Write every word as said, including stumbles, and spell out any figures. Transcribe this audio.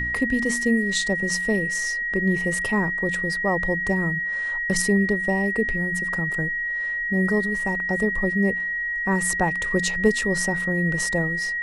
could be distinguished of his face, beneath his cap, which was well pulled down, assumed a vague appearance of comfort, mingled with that other poignant aspect which habitual suffering bestows.